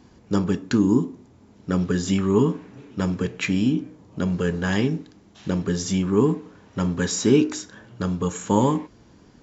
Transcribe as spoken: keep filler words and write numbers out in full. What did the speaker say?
number two, number zero, number three, number nine, number zero, number six, number four,